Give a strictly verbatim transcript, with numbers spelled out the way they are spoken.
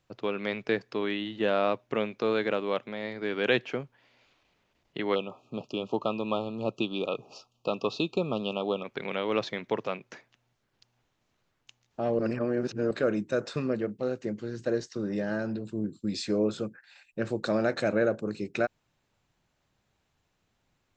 Actualmente estoy ya pronto de graduarme de Derecho y bueno, me estoy enfocando más en mis actividades. Tanto así que mañana, bueno, tengo una evaluación importante. Ah, bueno, hijo mío, pues creo que ahorita tu mayor pasatiempo es estar estudiando, ju- juicioso, enfocado en la carrera, porque claro,